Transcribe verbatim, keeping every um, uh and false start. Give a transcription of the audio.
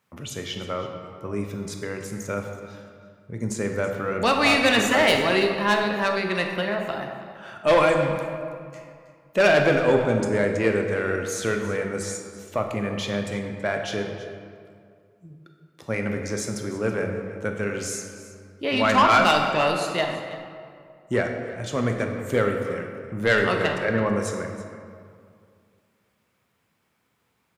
conversation about belief in spirits and stuff. We can save that for a... What were you going to say? What are you, how, how are you going to clarify? Oh, I'm... That I've been open to the idea that there's certainly in this fucking enchanting batshit plane of existence we live in, that there's... Yeah, you talk not? about ghosts, yeah. Yeah, I just want to make that very clear. Very clear okay. to anyone listening.